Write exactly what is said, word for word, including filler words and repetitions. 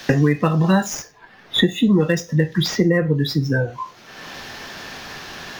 Avoué par Brass, ce film reste la plus célèbre de ses œuvres.